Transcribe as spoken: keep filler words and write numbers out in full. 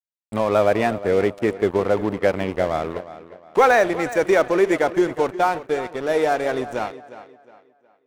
No, la variante orecchiette con ragù di carne di cavallo. Qual è l'iniziativa politica più importante che lei ha realizzato?